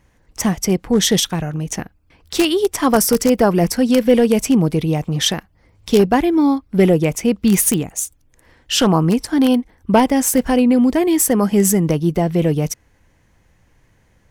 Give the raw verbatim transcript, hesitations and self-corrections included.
تحت پوشش قرار میده که این توسط دولت‌های ولایتی مدیریت میشه که برای ما ولایت بی سی است. شما میتونین بعد از سپری نمودن سه ماه زندگی در ولایت